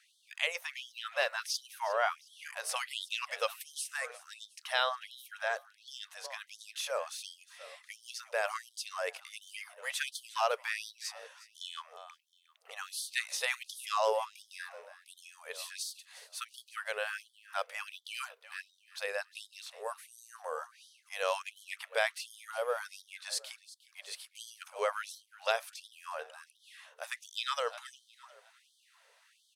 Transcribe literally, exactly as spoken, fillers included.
anything beyond that, that's so far out. And so you know, the first thing on the calendar for that month is going to be the show. So it wasn't that hard to, like, you reach out to a lot of bands, you know, you know stay, stay with the follow-up, you know, you know, it's just, some people are going to not be able to do it, and say that thing doesn't work for you, or, you know, they can't get back to you, or whatever, and then you just keep, you just keep whoever's left, you know, and then I think, you know, they're